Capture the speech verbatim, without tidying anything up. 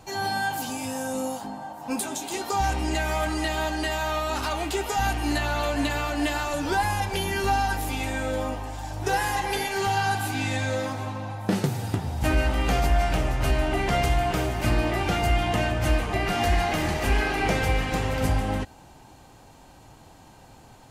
Love you. Don't you give up, no, no, no. I won't give up, no, no, no. Let me love you. Let me love you.